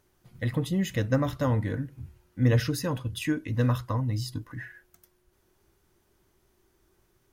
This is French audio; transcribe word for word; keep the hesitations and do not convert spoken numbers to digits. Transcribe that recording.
Elle continue jusqu'à Dammartin-en-Goële, mais la chaussée entre Thieux et Dammartin n'existe plus.